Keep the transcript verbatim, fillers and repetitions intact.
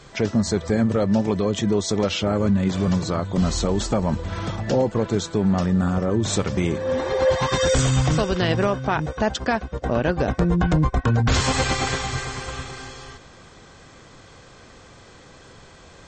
Početkom septembra moglo doći do usaglašavanja izbornog zakona sa Ustavom o protestu malinara u Srbiji. slobodna evropa tačka org.